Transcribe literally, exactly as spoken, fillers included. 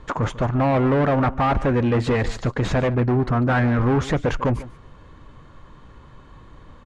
Costornò allora una parte dell'esercito che sarebbe dovuto andare in Russia per sconfiggere